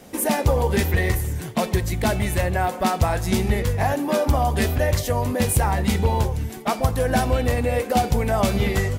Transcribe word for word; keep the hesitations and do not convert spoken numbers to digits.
C'est mon réflexe. En te dit qu'à n'a pas badine. Un moment réflexion, mais ça li bon. Pas prendre la monnaie, nègre pour n'en nier.